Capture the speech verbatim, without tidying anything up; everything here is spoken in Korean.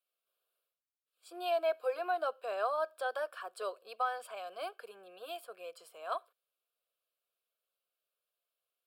신이은의 볼륨을 높여요. 어쩌다 가족. 이번 사연은 그린님이 소개해주세요.